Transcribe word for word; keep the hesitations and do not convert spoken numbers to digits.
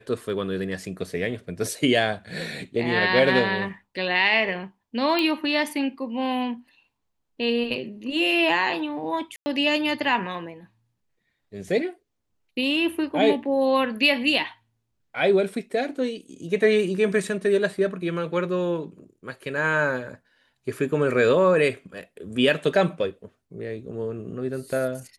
esto fue cuando yo tenía cinco o seis años, pues entonces ya, ya ni me acuerdo, pues. Ah, claro. No, yo fui hace como eh, diez años, ocho, diez años atrás más o menos. ¿En serio? Sí, fui como Ay, por diez días. ah, igual fuiste harto. ¿Y, y qué te, y qué impresión te dio la ciudad? Porque yo me acuerdo más que nada que fui como alrededores, eh, vi harto campo ahí, pues. Vi ahí como no vi tanta.